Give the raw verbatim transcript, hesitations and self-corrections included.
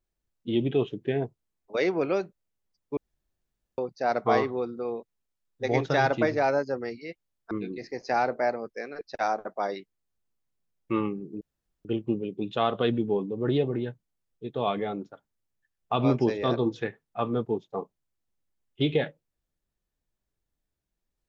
ये भी तो हो सकते हैं। वही बोलो, तो चारपाई हाँ, बोल दो। लेकिन बहुत सारी चारपाई चीजें। ज्यादा जमेगी, हम्म। क्योंकि इसके चार पैर होते हैं ना, चारपाई। हम्म। बिल्कुल बिल्कुल, चार पाई भी बोल दो, बढ़िया बढ़िया। ये तो आ गया आंसर। अब मैं बहुत सही पूछता हूँ यार। तुमसे। अब मैं पूछता हूँ। ठीक है।